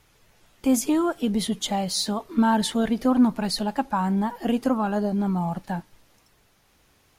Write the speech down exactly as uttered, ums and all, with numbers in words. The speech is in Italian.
Teseo ebbe successo, ma al suo ritorno presso la capanna ritrovò la donna morta.